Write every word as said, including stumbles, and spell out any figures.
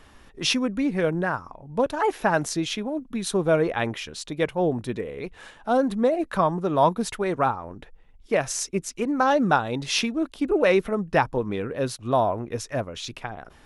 She would be here now, but I fancy she won't be so very anxious to get home today, and may come the longest way round. Yes, it's in my mind she will keep away from Dapplemere as long as ever she can."